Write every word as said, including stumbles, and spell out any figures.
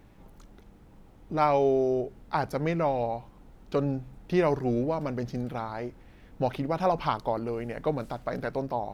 เราอาจจะไม่รอจนที่เรารู้ว่ามันเป็นชิ้นร้ายหมอคิดว่าถ้าเราผ่าก่อนเลยเนี่ยก็เหมือนตัดไปตั้งแต่ต้นตอ